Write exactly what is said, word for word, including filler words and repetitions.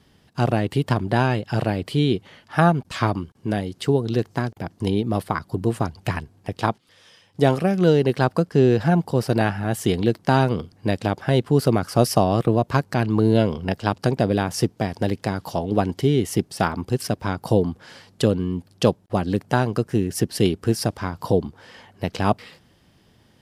อะไรที่ทำได้อะไรที่ห้ามทำในช่วงเลือกตั้งแบบนี้มาฝากคุณผู้ฟังกันนะครับอย่างแรกเลยนะครับก็คือห้ามโฆษณาหาเสียงเลือกตั้งนะครับให้ผู้สมัครสสหรือว่าพรรคการเมืองนะครับตั้งแต่เวลา สิบแปดนาฬิกาของวันที่สิบสามพฤษภาคมจนจบวันเลือกตั้งก็คือสิบสี่พฤษภาคมนะครับ